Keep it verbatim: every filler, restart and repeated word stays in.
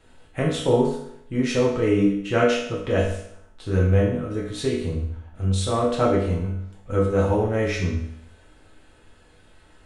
Henceforth you shall be judge of death to the men of the Kosekin and Sar Tabakin over the whole nation.